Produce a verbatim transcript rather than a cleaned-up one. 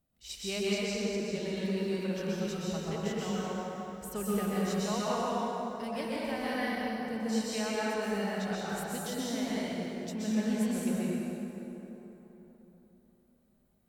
Świecie dzielimy wrażliwość empatyczną, solidarnościową, ten świat czy artystyczny, czy mechanizmy.